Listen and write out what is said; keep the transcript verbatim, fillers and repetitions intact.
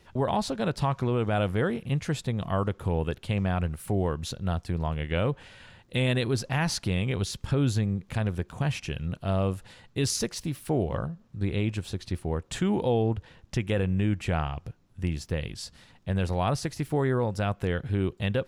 We're also going to talk a little bit about a very interesting article that came out in Forbes not too long ago. And it was asking, it was posing kind of the question of, is sixty-four, the age of sixty-four, too old to get a new job these days? And there's a lot of sixty-four-year-olds out there who end up